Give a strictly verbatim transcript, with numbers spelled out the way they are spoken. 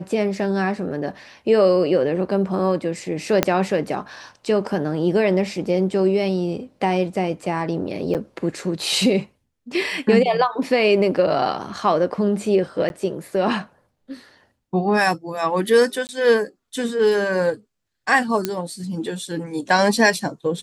健身啊什么的，又有的时候跟朋友就是社交社交，就可能一个人的时间就愿意待在家里面，也不出去，有点嗯，浪费那个好的空气和景色。不会啊，不会啊，我觉得就是就是爱好这种事情，就是你当下想做什